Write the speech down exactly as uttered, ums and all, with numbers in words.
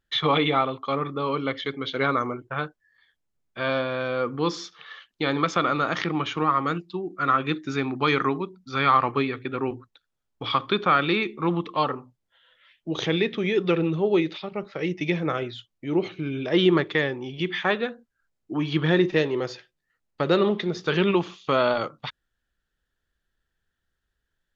شوية على القرار ده وأقول لك شوية مشاريع أنا عملتها. أه بص، يعني مثلا أنا آخر مشروع عملته، أنا جبت زي موبايل روبوت، زي عربية كده روبوت، وحطيت عليه روبوت أرم، وخليته يقدر إن هو يتحرك في أي اتجاه أنا عايزه، يروح لأي مكان يجيب حاجة ويجيبها لي تاني مثلا. فده أنا ممكن أستغله في